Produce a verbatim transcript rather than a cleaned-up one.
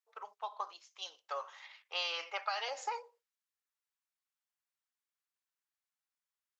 pero un poco distinto. Eh, ¿Te parece?